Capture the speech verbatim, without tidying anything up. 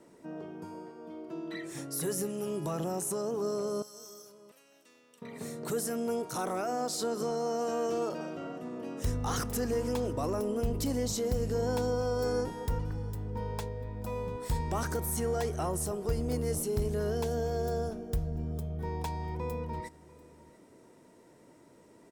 Сөзімнің барасылы, көзімнің қарашығы, ақ тілегің балаңның келешегі. Бақыт сыйлай алсам ғой мен еселі.